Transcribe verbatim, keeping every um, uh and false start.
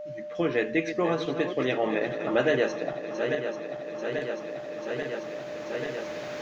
Du projet d'exploration pétrolière en mer à Madagascar.